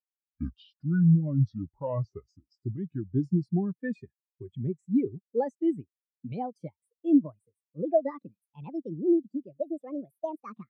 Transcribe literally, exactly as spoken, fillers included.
It streamlines your processes to make your business more efficient, which makes you less busy. Mail checks, invoices, legal documents, and everything you need to keep your business running with Stamps dot com.